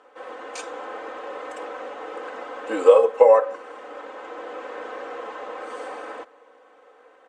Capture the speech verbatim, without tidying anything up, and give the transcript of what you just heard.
Do the other part.